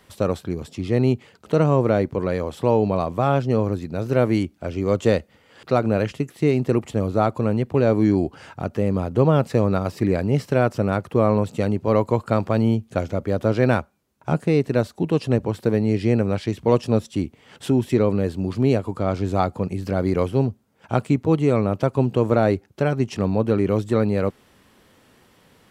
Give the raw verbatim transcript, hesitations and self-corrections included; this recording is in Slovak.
starostlivosti ženy, ktorá ho vraj podľa jeho slov mala vážne ohroziť na zdraví a živote. Tlak na reštrikcie interrupčného zákona nepoľavujú a téma domáceho násilia nestráca na aktuálnosti ani po rokoch kampaní Každá piata žena. Aké je teda skutočné postavenie žien v našej spoločnosti? Sú si rovné s mužmi, ako káže zákon i zdravý rozum? Aký podiel na takomto vraj tradičnom modeli rozdelenia